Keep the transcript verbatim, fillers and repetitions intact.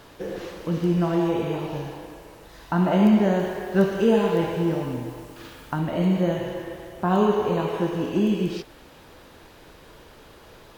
und die neue Erde. Am Ende wird er regieren. Am Ende baut er für die Ewigkeit